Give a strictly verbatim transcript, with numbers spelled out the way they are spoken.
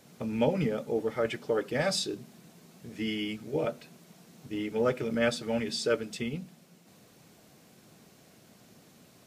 ammonia over hydrochloric acid, the what? The molecular mass of ammonia is seventeen.